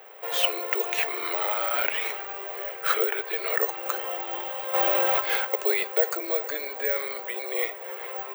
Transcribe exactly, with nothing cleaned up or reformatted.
Sunt ochi mari, fără de noroc. Apoi, dacă mă gândeam bine,